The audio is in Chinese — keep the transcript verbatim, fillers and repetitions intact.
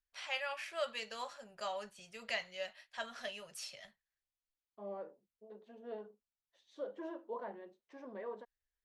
拍照设备都很高级，就感觉他们很有钱。呃，那就是是就是我感觉就是没有这